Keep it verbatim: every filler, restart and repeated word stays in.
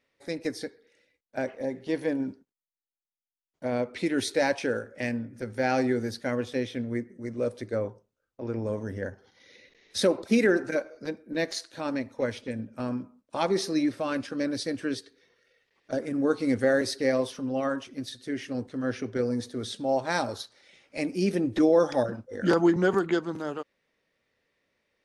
think it's uh, uh, given uh, Peter's stature and the value of this conversation, we, we'd love to go a little over here. So Peter, the, the next comment question, um, obviously you find tremendous interest uh, in working at various scales, from large institutional and commercial buildings to a small house, and even door hardware. Yeah, we've never given that up.